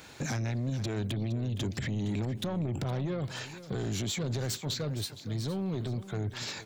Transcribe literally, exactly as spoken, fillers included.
un ami de, de Mini depuis longtemps, mais par ailleurs, euh, je suis un des responsables de cette maison et donc euh,